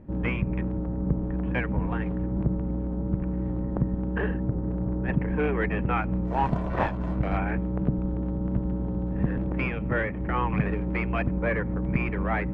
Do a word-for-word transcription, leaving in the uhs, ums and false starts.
being considerable length. Mister Hoover does not want that prize and feels very strongly that it would be much better for me to write